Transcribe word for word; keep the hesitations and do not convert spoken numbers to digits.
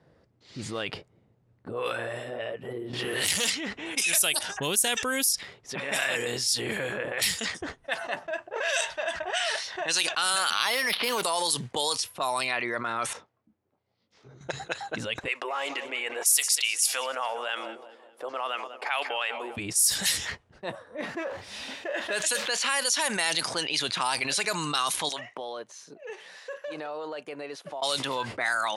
He's like, go ahead. It's like, what was that, Bruce? He's like, it's like, uh, I understand with all those bullets falling out of your mouth. He's like, they blinded me in the sixties, filming all them, filming all them cowboy movies. that's that's how that's how I imagine Clint Eastwood talking. It's like a mouthful of bullets, you know, like, and they just fall into a barrel.